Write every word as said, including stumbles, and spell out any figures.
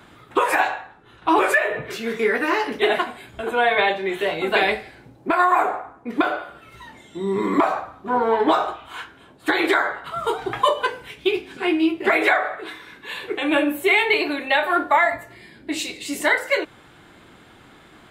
Who's that? Oh, who's it? Do you hear that? Yeah, that's what I imagine he's saying. He's okay. like, stranger! he, I need that. Stranger! And then Sandy, who never barks, she, she starts getting